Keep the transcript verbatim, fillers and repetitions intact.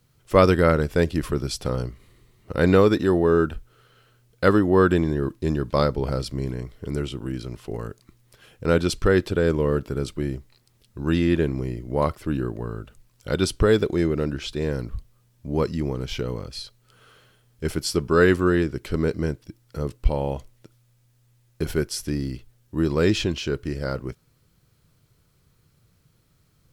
Father God, I thank you for this time. I know that your word, every word in your in your Bible has meaning, and there's a reason for it. And I just pray today, Lord, that as we read and we walk through your word, I just pray that we would understand what you want to show us. If it's the bravery, the commitment of Paul, if it's the relationship he had with